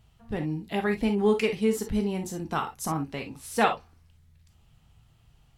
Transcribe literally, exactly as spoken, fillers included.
and everything. We'll get his opinions and thoughts on things. So